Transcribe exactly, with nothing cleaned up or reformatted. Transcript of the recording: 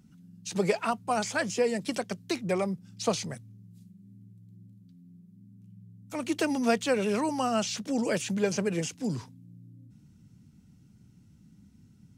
sebagai apa saja yang kita ketik dalam sosmed. Kalau kita membaca dari Roma sepuluh ayat sembilan sampai dengan sepuluh.